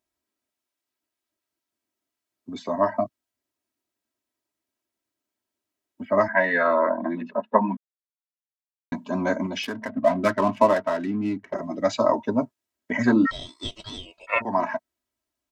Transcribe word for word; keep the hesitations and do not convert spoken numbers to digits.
بصراحة بصراحة هي يعني في أفكار إن إن الشركة تبقى عندها كمان فرع تعليمي كمدرسة أو كده، بحيث ال يتدرّبوا على ح